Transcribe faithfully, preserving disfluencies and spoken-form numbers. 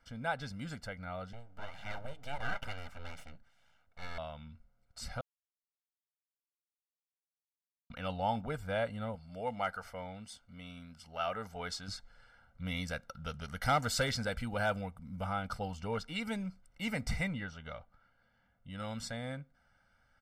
not just music technology, but how we get our kind of information. Um, tell, and along with that, you know, more microphones means louder voices, means that the, the, the conversations that people have behind closed doors, even even ten years ago, you know what I'm saying?